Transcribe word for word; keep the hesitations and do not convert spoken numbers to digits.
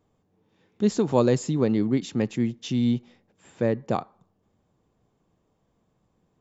please look for Lacie when you reach MacRitchie Viaduct